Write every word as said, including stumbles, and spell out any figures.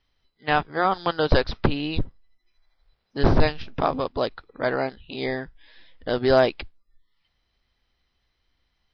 Now, if you're on Windows X P, this thing should pop up like right around here. It'll be like